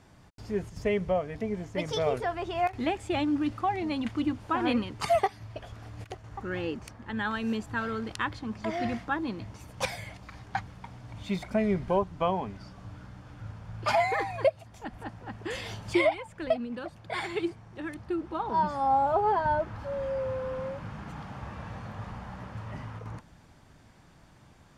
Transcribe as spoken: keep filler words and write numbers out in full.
It's the same boat. I think it's the same the boat. The over here. Lexi, I'm recording and you put your butt in it. Great. And now I missed out all the action because you put your butt in it. She's claiming both bones. She is claiming those are her two bones. Oh, how cute.